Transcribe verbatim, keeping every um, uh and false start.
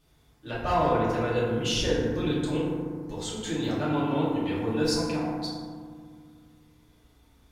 La parole est à Madame Michèle Bonneton, pour soutenir l'amendement numéro neuf cent quarante.